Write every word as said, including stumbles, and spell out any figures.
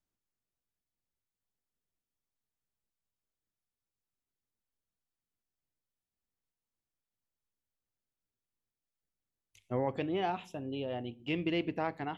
هو كان ايه احسن ليه؟ يعني الجيم بلاي بتاعها كان